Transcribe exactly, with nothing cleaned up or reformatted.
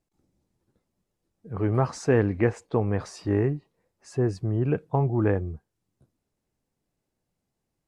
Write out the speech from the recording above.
Rue Marcel Gaston Mercier, seize mille Angoulême